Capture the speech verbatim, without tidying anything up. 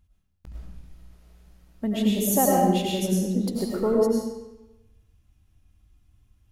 When she was seven, she was admitted to the Croix